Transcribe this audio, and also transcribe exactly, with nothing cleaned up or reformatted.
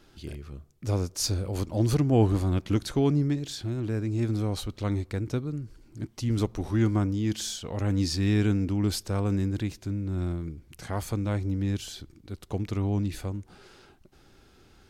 geven. Dat het, of een onvermogen van het lukt gewoon niet meer. Hè, leidinggeven zoals we het lang gekend hebben. Teams op een goede manier organiseren, doelen stellen, inrichten. Uh, het gaat vandaag niet meer. Het komt er gewoon niet van.